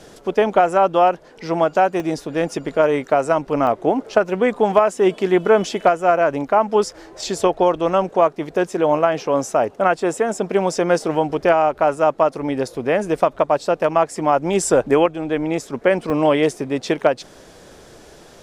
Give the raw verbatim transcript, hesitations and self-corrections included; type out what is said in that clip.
Putem caza doar jumătate din studenții pe care îi cazam până acum și a trebuit cumva să echilibrăm și cazarea din campus și să o coordonăm cu activitățile online și on-site. În acest sens, în primul semestru vom putea caza patru mii de studenți. De fapt, capacitatea maximă admisă de Ordinul de Ministru pentru noi este de circa